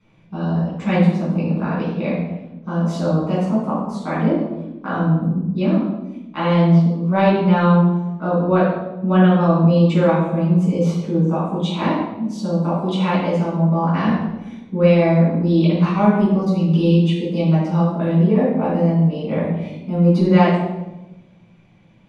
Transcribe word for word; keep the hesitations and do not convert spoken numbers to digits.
uh, try and do something about it here. Uh, so that's how thoughtful started. Um, yeah, and right now, uh, what one of our major offerings is through Thoughtful Chat. So Thoughtful Chat is our mobile app where we empower people to engage with their mental health earlier rather than later, and we do that